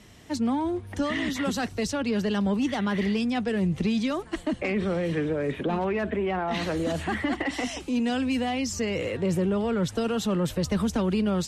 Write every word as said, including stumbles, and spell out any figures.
¿No? Todos los accesorios de la movida madrileña, pero en trillo. Eso es, eso es. La movida trillana vamos a liar. Y no olvidáis, eh, desde luego, los toros o los festejos taurinos